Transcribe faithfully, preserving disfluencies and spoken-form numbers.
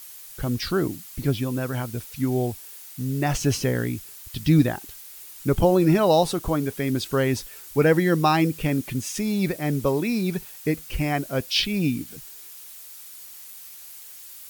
come true because you'll never have the fuel necessary to do that. Napoleon Hill also coined the famous phrase, whatever your mind can conceive and believe, it can achieve.